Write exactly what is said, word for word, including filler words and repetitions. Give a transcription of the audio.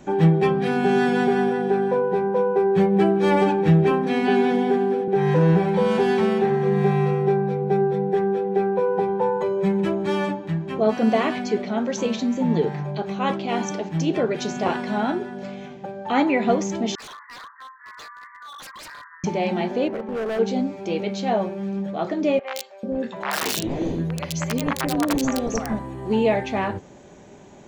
Welcome back to Conversations in Luke, a podcast of deeper riches dot com. I'm your host, Michelle. Today, my favorite theologian, David Cho. Welcome, David. We are sitting at the bottom of the soul. We are trapped